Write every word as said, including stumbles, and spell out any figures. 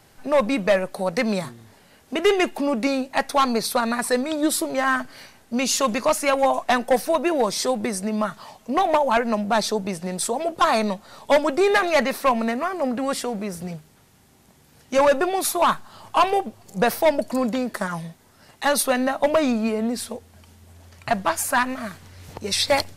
no be be record me a me de me kunu din eto ameso ana se me use me a me show because ye wo enkofo bi wo show business ma no ma ware no ba show business so omo bae no omo din na me de from ne no anom de wo show business ye we bi mu so a omo be form kunu din kan ho enso ene omo yiye ni so e basa na ye hwe